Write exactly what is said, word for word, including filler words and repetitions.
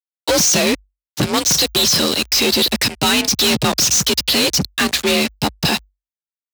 Also, the Monster Beetle included a combined gearbox skid plate and rear bumper.